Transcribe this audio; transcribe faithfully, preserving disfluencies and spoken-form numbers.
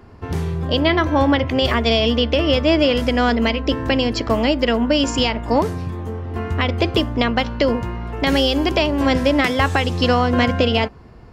என்னென்ன ஹோம் ஒர்க்னு அதில் எழுதிட்டு எது எது எழுதணும் அது மாதிரி டிக் பண்ணி வச்சுக்கோங்க. இது ரொம்ப ஈஸியாக இருக்கும். அடுத்து டிப் நம்பர் டூ, நம்ம எந்த டைம் வந்து நல்லா படிக்கிறோம் அது மாதிரி தெரியாது.